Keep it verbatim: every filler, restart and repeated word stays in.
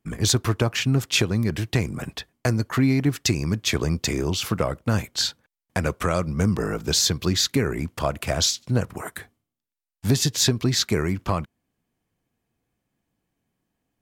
is a production of Chilling Entertainment and the creative team at Chilling Tales for Dark Nights, and a proud member of the Simply Scary Podcasts Network. Visit Simply Scary Pod.